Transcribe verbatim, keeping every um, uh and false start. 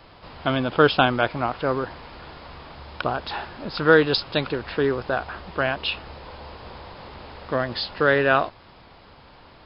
I mean the first time back in October. But it's a very distinctive tree with that branch growing straight out.